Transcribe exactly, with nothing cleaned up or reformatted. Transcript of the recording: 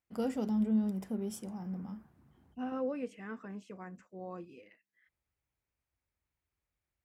歌手当中有你特别喜欢的吗？呃，我以前很喜欢戳爷，